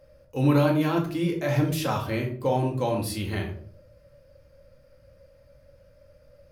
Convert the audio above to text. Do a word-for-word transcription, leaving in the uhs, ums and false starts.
عمرانیات کی اہم شاخیں کون کون سی ہیں؟